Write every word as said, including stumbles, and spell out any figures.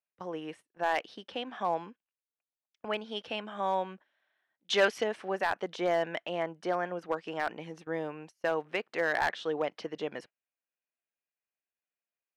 police that he came home. When he came home, Joseph was at the gym and Dylan was working out in his room. So Victor actually went to the gym as